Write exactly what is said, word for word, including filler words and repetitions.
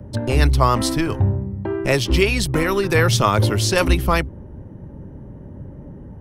and Tom's too, as Jay's Barely There socks are seventy-five percent